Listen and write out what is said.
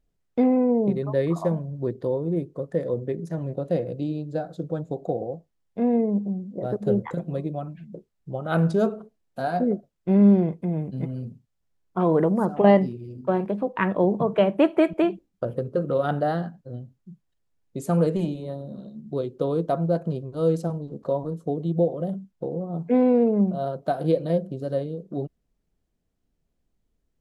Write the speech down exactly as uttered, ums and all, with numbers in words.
Ừ, Thì đến phố đấy cổ. xong buổi tối thì có thể ổn định, xong mình có thể đi dạo xung quanh phố cổ Ừ, ừ, để và tôi ghi thưởng lại. thức mấy cái món món ăn trước đấy. Ừ, ừ, ừ, ừ. Ừ. Ừ, đúng rồi, Sau quên thì quên cái phút ăn uống. Ok, tiếp tiếp tiếp. phải thưởng thức đồ ăn đã. Ừ. Thì xong đấy thì ờ, buổi tối tắm giặt nghỉ ngơi xong thì có cái phố đi bộ đấy, phố Ừ, ờ, Tạ Hiện đấy, thì ra đấy uống